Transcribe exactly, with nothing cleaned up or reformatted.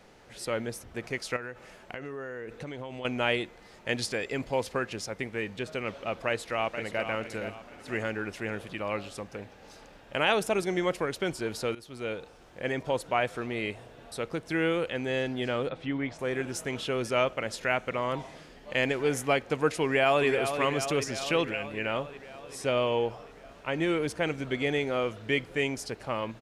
So I missed the Kickstarter. I remember coming home one night and just an impulse purchase. I think they'd just done a, a price drop, price and it got down to three hundred dollars or three hundred fifty dollars or something. And I always thought it was going to be much more expensive, so this was a an impulse buy for me. So I clicked through, and then you know a few weeks later, this thing shows up, and I strap it on, and it was like the virtual reality, reality that was promised reality, to us reality, as children, reality, you know. Reality, reality. So I knew it was kind of the beginning of big things to come.